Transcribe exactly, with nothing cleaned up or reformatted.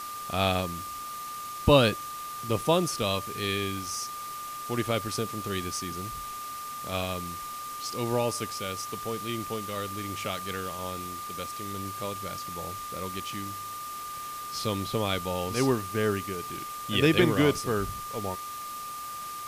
Um, but the fun stuff is forty-five percent from three this season. Um, just overall success. The point leading point guard, leading shot getter on the best team in college basketball. That'll get you some some eyeballs. They were very good, dude. And yeah, they've they been good awesome. for a long time.